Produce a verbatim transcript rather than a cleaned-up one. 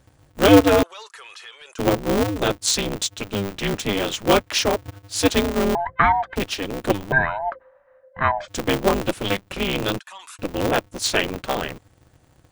Rhoda welcomed him into a room that seemed to do duty as workshop, sitting room, and kitchen combined, and to be wonderfully clean and comfortable at the same time.